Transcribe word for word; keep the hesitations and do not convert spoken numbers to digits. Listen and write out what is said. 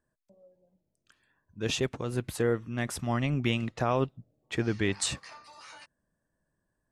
The ship was observed next morning being towed to the beach.